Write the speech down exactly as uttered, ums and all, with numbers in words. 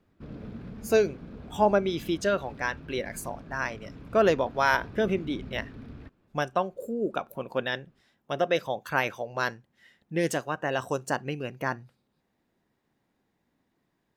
ซึ่งพอมันมีฟีเจอร์ของการเปลี่ยนอักษรได้เนี่ยก็เลยบอกว่าเครื่องพิมพ์ดีดเนี่ยมันต้องคู่กับคนคนนั้นมันต้องเป็นของใครของมันเนื่องจากว่าแต่ละคนจัดไม่เหมือนกัน